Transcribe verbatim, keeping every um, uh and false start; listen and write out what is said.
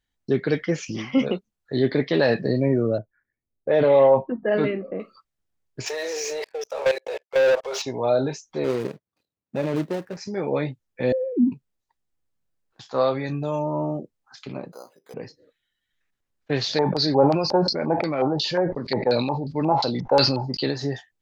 Yo creo que sí, yo creo que la de ahí no hay duda. Pero, pues, Totalmente. sí, sí, sí, justamente. Pero pues igual, este, bueno, ahorita ya casi me voy. Eh, estaba viendo, es que no hay nada que es. Este, pues igual vamos a esperando a que me hable Shrek porque quedamos por unas salitas, no sé si quieres ir.